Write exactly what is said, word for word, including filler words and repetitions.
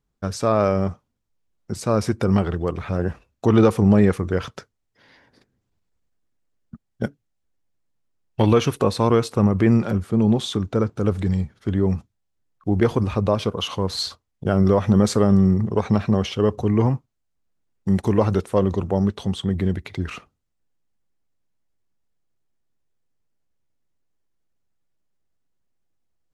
الساعة الساعة ستة المغرب ولا حاجة، كل ده في المية في اليخت. والله شفت أسعاره يا اسطى ما بين ألفين ونص ل تلات آلاف جنيه في اليوم، وبياخد لحد عشر أشخاص. يعني لو احنا مثلا رحنا احنا والشباب كلهم، كل واحد يدفع له أربعمية خمسمية جنيه بالكتير.